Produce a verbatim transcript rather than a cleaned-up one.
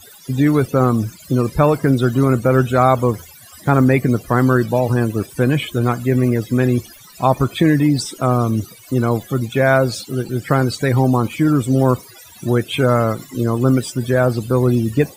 to do with, um, you know, the Pelicans are doing a better job of kind of making the primary ball handler finish. They're not giving as many opportunities, um, you know, for the Jazz. They're trying to stay home on shooters more, which, uh, you know, limits the Jazz ability to get